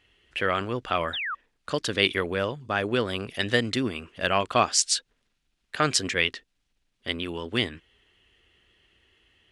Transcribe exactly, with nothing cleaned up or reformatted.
Chapter on willpower. Cultivate your will by willing and then doing at all costs. Concentrate, and you will win.